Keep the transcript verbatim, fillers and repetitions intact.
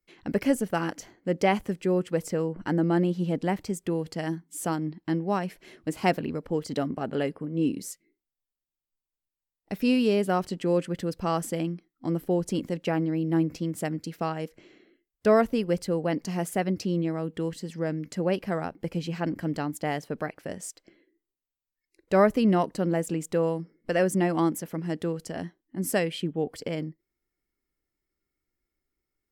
And because of that, the death of George Whittle and the money he had left his daughter, son and wife was heavily reported on by the local news. A few years after George Whittle's passing, on the fourteenth of January nineteen seventy-five, Dorothy Whittle went to her seventeen-year-old daughter's room to wake her up because she hadn't come downstairs for breakfast. Dorothy knocked on Leslie's door, but there was no answer from her daughter, and so she walked in.